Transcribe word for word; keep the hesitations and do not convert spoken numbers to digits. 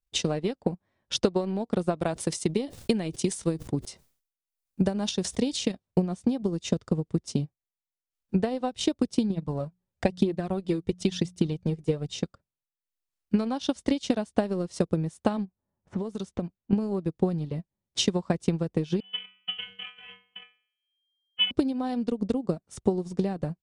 человеку, чтобы он мог разобраться в себе и найти свой путь. До нашей встречи у нас не было четкого пути. Да и вообще пути не было, какие дороги у пяти-шестилетних девочек. Но наша встреча расставила все по местам. С возрастом мы обе поняли, чего хотим в этой жизни. Понимаем друг друга с полувзгляда.